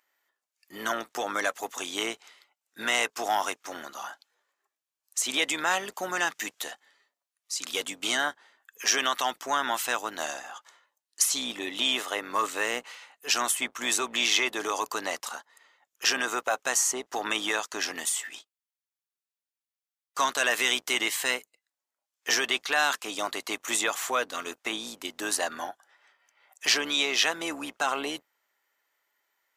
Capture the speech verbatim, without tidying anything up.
Non pour me l'approprier, mais pour en répondre. S'il y a du mal, qu'on me l'impute. S'il y a du bien, je n'entends point m'en faire honneur. Si le livre est mauvais, j'en suis plus obligé de le reconnaître. Je ne veux pas passer pour meilleur que je ne suis. Quant à la vérité des faits, je déclare qu'ayant été plusieurs fois dans le pays des deux amants, je n'y ai jamais ouï parler